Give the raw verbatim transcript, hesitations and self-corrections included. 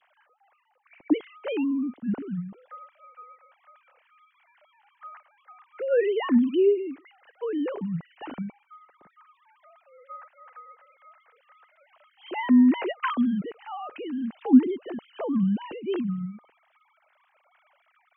Börja mjukt och långsamt. Känner andetagen som lite sommarvind.